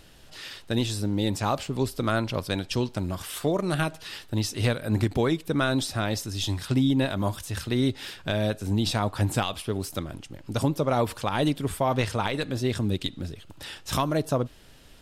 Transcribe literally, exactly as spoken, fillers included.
Dann ist es mehr ein selbstbewusster Mensch, als wenn er die Schultern nach vorne hat. Dann ist es eher ein gebeugter Mensch, das heisst, das ist ein kleiner, er macht sich klein, äh, dann ist auch kein selbstbewusster Mensch mehr. Und da kommt es aber auch auf die Kleidung drauf an, wie kleidet man sich und wie gibt man sich. Das kann man jetzt aber